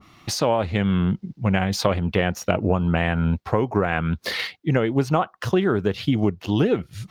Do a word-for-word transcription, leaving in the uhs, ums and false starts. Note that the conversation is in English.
I saw him, when I saw him dance that one-man program, you know, it was not clear that he would live